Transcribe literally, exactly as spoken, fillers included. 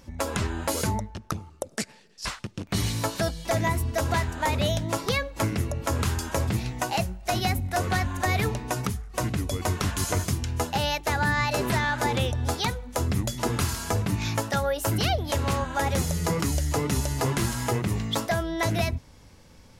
Тут у нас топот варенье, это я столпот варю. Это варится варенье, то есть я его варю. Что нагрет